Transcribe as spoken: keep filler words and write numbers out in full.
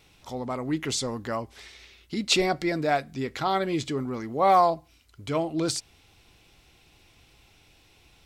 call about a week or so ago. He championed that the economy is doing really well. Don't listen